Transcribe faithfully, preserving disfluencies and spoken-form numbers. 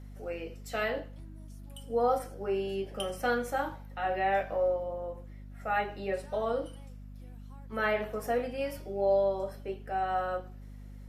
with child, was with Constanza, a girl of five years old. My responsibilities was pick up